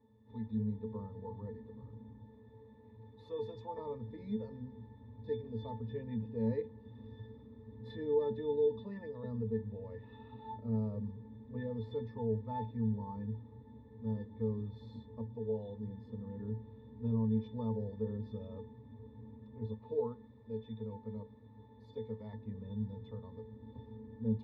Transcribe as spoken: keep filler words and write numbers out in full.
we do need to burn, we're ready to burn. So since we're not on feed, I'm taking this opportunity today to uh, do a little cleaning around the big boy. Um, we have a central vacuum line that goes up the wall in the incinerator. And then on each level there's a, there's a port that you can open up, stick a vacuum in, and then turn on the then